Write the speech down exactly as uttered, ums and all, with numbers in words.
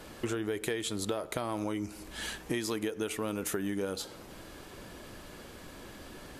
luxury vacations dot com, we can easily get this rented for you guys.